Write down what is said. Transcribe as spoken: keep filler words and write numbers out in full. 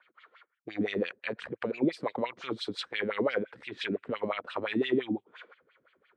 Mais être épanouie, c'est encore autre chose. Ce serait vraiment un artiste, je ne peux vraiment travailler ou